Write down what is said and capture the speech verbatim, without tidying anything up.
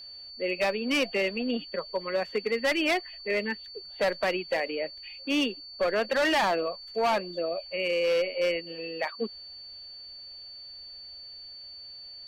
del gabinete de ministros como las secretarías deben ser paritarias. Y, por otro lado, cuando eh, en la justicia